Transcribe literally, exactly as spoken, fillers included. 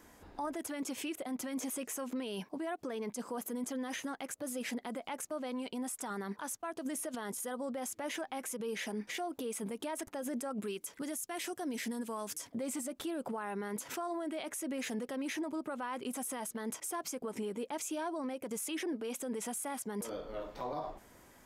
On the twenty-fifth and twenty-sixth of May, we are planning to host an international exposition at the Expo venue in Astana. As part of this event, there will be a special exhibition showcasing the Kazakh Tazy dog breed, with a special commission involved. This is a key requirement. Following the exhibition, the commission will provide its assessment. Subsequently, the F C I will make a decision based on this assessment.